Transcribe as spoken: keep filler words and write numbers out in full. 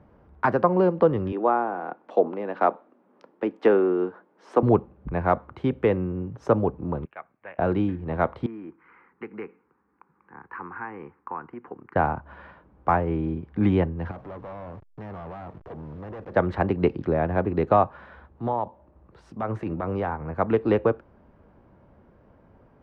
อาจจะต้องเริ่มต้นอย่างนี้ว่าผมเนี่ยนะครับไปเจอสมุดนะครับที่เป็นสมุดเหมือนกับไดอารี่นะครับที่เด็กๆทำให้ก่อนที่ผมจะไปเรียนนะครับแล้วก็แน่นอนว่าผมไม่ได้ประจำชั้นเด็กๆอีกแล้วนะครับเด็กๆก็มอบบางสิ่งบางอย่างนะครับเล็กๆไว้